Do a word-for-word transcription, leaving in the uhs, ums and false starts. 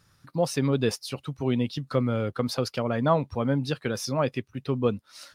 C'est modeste, surtout pour une équipe comme, euh, comme South Carolina. On pourrait même dire que la saison a été plutôt bonne.